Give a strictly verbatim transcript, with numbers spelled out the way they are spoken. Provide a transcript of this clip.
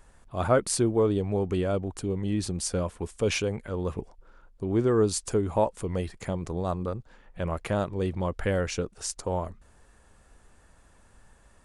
I hope Sir William will be able to amuse himself with fishing a little. The weather is too hot for me to come to London, and I can't leave my parish at this time.